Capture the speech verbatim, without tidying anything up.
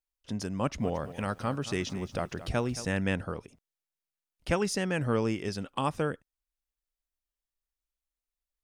and much more in our conversation with Doctor Kelly Sandman Hurley. Kelly Sandman Hurley is an author